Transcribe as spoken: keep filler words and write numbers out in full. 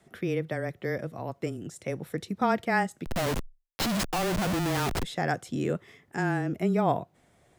creative director of all things Table for Two podcast, because she's always helping me out. Shout out to you. Um, and y'all,